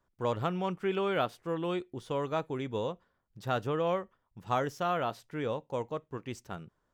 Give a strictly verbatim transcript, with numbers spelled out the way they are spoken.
প্ৰধানমন্ত্ৰীলৈ ৰাষ্ট্ৰলৈ উচৰ্গা কৰিব ঝাঝৰৰ ভাড়চা ৰাষ্ট্ৰীয় কৰ্কট প্ৰতিষ্ঠান